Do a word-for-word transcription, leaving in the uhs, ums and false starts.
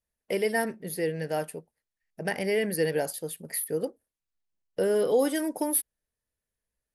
L L M üzerine daha çok. Ya ben L L M üzerine biraz çalışmak istiyordum. Ee, o hocanın konusu